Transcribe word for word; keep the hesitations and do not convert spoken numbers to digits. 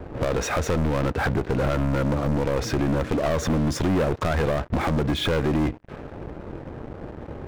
فارس حسن. ونتحدث الآن مع مراسلنا في العاصمة المصرية القاهرة محمد الشاذلي.